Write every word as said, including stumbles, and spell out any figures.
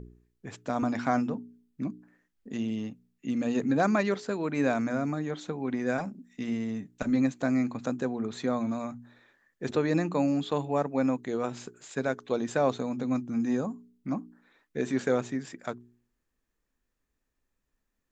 está manejando, ¿no? Y, y me, me da mayor seguridad, me da mayor seguridad y también están en constante evolución, ¿no? Esto vienen con un software, bueno, que va a s- ser actualizado, según tengo entendido, ¿no? Es decir, se va a ir